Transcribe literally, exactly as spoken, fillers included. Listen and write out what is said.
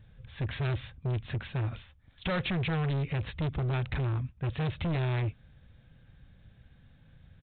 Success meets success. Start your journey at stifel dot com. That's S T I